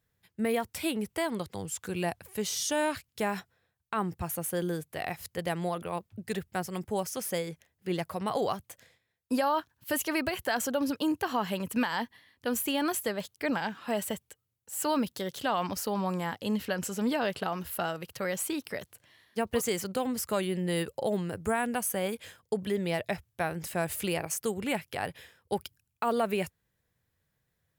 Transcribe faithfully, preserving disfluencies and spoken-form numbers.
Men jag tänkte ändå att de skulle försöka anpassa sig lite efter den målgruppen som de påstår sig vilja komma åt. Ja, för ska vi berätta, alltså de som inte har hängt med, de senaste veckorna har jag sett så mycket reklam och så många influencers som gör reklam för Victoria's Secret. Ja, precis. Och de ska ju nu ombranda sig och bli mer öppen för flera storlekar. Och alla vet